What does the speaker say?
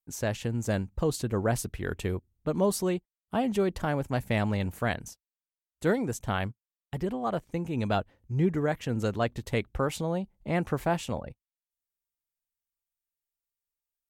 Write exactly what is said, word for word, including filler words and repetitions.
sessions and posted a recipe or two, but mostly I enjoyed time with my family and friends. During this time, I did a lot of thinking about new directions I'd like to take personally and professionally.